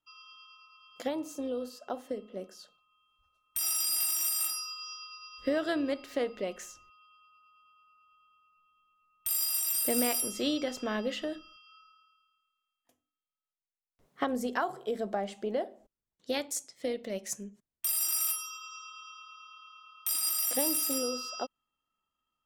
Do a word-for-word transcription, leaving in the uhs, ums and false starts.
Grenzenlos auf Filmplex. Höre mit Filmplex. Bemerken Sie das Magische? Haben Sie auch Ihre Beispiele? Jetzt Filmplexen. Grenzenlos auf